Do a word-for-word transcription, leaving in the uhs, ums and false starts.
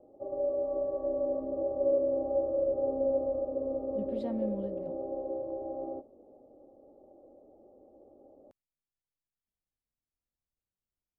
Ne plus jamais manger de viande.